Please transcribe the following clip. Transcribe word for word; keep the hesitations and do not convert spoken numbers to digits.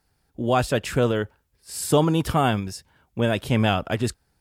watched that trailer so many times when I came out. I just